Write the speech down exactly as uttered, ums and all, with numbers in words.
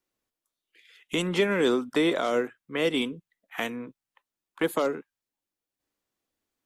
In general they are marine and prefer